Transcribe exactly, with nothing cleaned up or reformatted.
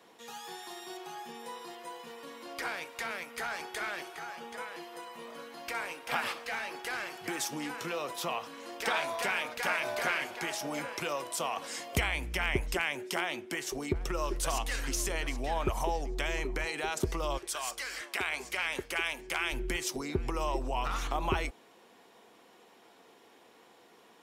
Gang, gang, gang, gang, gang, gang, gang, gang, gang. Bitch, we plugged her. Gang, gang, gang, gang, bitch, we plugged her. Gang, gang, gang, gang, bitch, we plugged her. He said he want the whole thing, babe, that's plugged her. Gang, gang, gang, gang, bitch, we blood walk. I might